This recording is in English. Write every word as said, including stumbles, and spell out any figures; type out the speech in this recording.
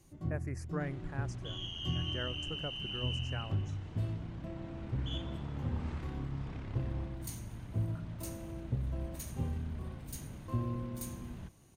Effie sprang past them, and Darrow took up the girl's challenge.